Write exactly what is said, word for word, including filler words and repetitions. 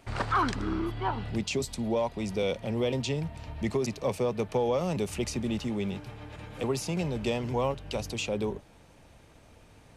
We chose to work with the Unreal Engine because it offered the power and the flexibility we need. Everything in the game world casts a shadow.